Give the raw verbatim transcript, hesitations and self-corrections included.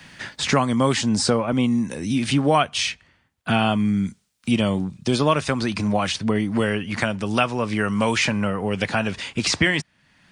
strong emotions. So, I mean, if you watch, um, you know, there's a lot of films that you can watch where where you kind of the level of your emotion or, or the kind of experience